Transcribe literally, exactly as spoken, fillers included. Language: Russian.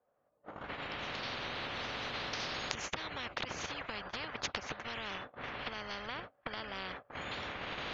Ты самая красивая девочка со двора. Ла-ла-ла, ла-ла.